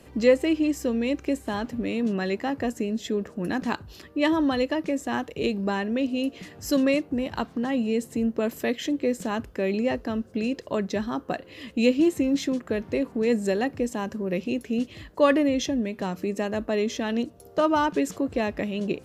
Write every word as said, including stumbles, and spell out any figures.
जैसे ही सुमित के साथ में मल्लिका का सीन शूट होना था, यहाँ मल्लिका के साथ एक बार में ही सुमित ने अपना ये सीन परफेक्शन के साथ कर लिया कंप्लीट। और जहाँ पर यही सीन शूट करते हुए झलक के साथ हो रही थी कोऑर्डिनेशन में काफ़ी ज़्यादा परेशानी। तो अब आप इसको क्या कहेंगे?